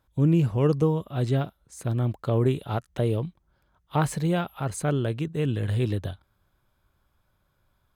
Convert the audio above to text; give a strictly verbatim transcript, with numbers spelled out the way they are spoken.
ᱩᱱᱤ ᱦᱚᱲ ᱫᱚ ᱟᱡᱟᱜ ᱥᱟᱱᱟᱢ ᱠᱟᱹᱣᱰᱤ ᱟᱫ ᱛᱟᱭᱚᱢ ᱟᱸᱥ ᱨᱮᱭᱟᱜ ᱟᱨᱥᱟᱞ ᱞᱟᱹᱜᱤᱫ ᱮ ᱞᱟᱹᱲᱦᱟᱹᱭ ᱞᱮᱫᱟ ᱾